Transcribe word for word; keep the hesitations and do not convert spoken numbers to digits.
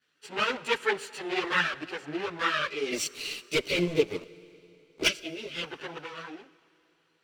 It's no difference to Nehemiah because Nehemiah is dependable. Listen, you how dependable are you?